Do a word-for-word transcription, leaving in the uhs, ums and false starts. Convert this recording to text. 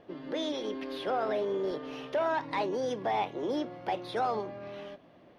были пчелами, то они бы ни почем